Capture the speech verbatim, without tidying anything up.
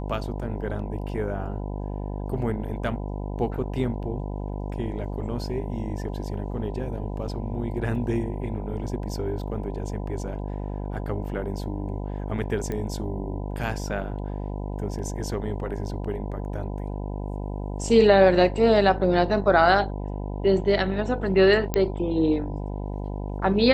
paso tan grande que da como en, en tan poco tiempo que la conoce y se obsesiona con ella. Da un paso muy grande en uno de los episodios cuando ya se empieza a camuflar en su, a meterse en su casa. Entonces eso a mí me parece súper impactante. Sí, la verdad que la primera temporada, desde a mí me sorprendió desde que a mí